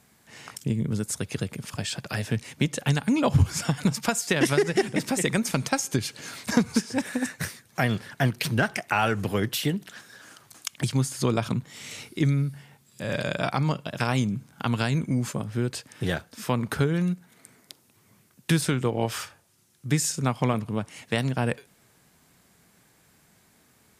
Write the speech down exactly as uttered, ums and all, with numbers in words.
Wie übersetzt Recki Reck im Freistaat Eifel mit einer Anglerhose an. Das passt ja, das passt ja ganz fantastisch. Ein, ein Knackalbrötchen. Ich musste so lachen. Im, äh, am Rhein, am Rheinufer wird ja. von Köln, Düsseldorf bis nach Holland rüber, werden gerade